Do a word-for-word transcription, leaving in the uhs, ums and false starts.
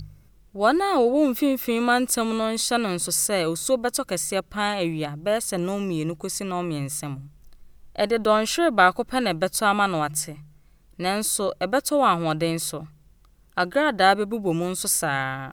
Wɔn a wɔwɔ mfimfini mantam no nhyɛ no nso sɛ osuo bɛtɔ kɛseɛ paa awia bɛyɛ sɛ nnɔn mmienu kɔsi nnɔn mmiɛnsa mu. Ɛde dɔnhwere baako pɛ na ɛbɛtɔ ama no ate, nanso ɛbɛtɔ wɔ ahoɔden so. Agradaa bɛbobɔ mu nso saa.